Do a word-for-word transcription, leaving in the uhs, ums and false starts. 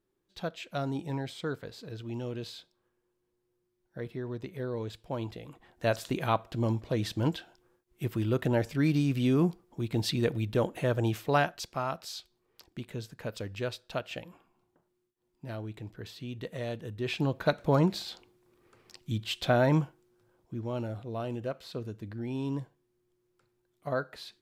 touch on the inner surface, as we notice right here where the arrow is pointing. That's the optimum placement. If we look in our three D view, we can see that we don't have any flat spots because the cuts are just touching. Now we can proceed to add additional cut points. Each time we want to line it up so that the green arcs